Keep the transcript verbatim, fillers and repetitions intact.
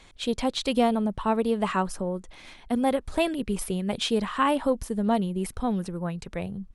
She touched again on the poverty of the household, and let it plainly be seen that she had high hopes of the money these poems were going to bring.